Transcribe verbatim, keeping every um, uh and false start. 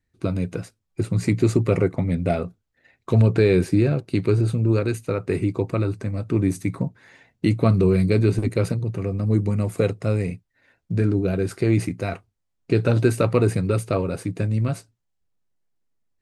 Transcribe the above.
planetas. Es un sitio súper recomendado. Como te decía, aquí pues es un lugar estratégico para el tema turístico y cuando vengas yo sé que vas a encontrar una muy buena oferta de, de lugares que visitar. ¿Qué tal te está pareciendo hasta ahora? ¿Sí te animas?